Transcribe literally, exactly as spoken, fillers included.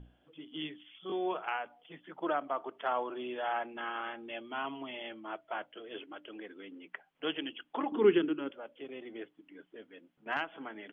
kuti isu hatisi kuramba kutaurirana nemamwe mapato ezvematongerwo enyika. Ndo chinhu chikurukuru chandinoda kuti vateereri vestudio seven nhasi manheru